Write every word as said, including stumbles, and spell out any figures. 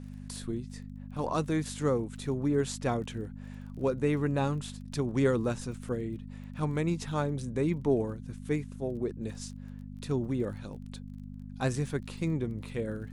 Sweet, how others strove till we are stouter, what they renounced till we are less afraid, how many times they bore the faithful witness till we are helped. As if a kingdom cared,